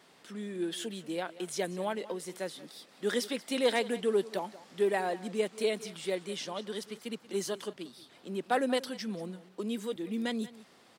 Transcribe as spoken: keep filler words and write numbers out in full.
plus solidaire et dire non aux États-Unis, de respecter les règles de l'OTAN, de la liberté individuelle des gens et de respecter les, les autres pays. Il n'est pas le maître du monde au niveau de l'humanité.